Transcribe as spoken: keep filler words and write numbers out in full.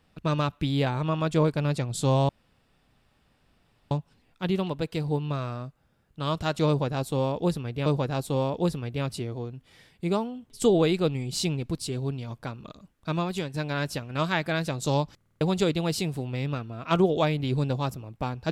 妈妈逼啊，他妈妈就会跟他讲说，哦，啊你都没被结婚嘛？然后他就会回他说，为什么一定要？会回他说，为什么一定要结婚？你讲作为一个女性，你不结婚你要干嘛？他妈妈就很这样跟他讲，然后他还跟他讲说，结婚就一定会幸福美满吗？啊，如果万一离婚的话怎么办？他